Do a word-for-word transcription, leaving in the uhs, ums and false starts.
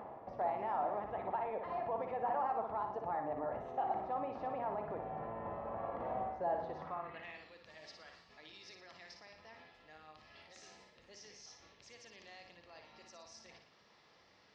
I know, everyone's like, why? Well, because I don't have a prop department, Marissa. Show me, show me how liquid. So that's just follow the hand with the hairspray. Are you using real hairspray up there? No. This is, this is, this gets on your neck and it like gets all sticky.